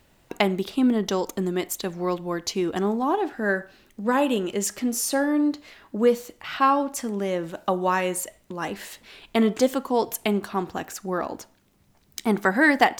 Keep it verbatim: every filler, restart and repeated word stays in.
and became an adult in the midst of World War Two. And a lot of her writing is concerned with how to live a wise life in a difficult and complex world. And for her, that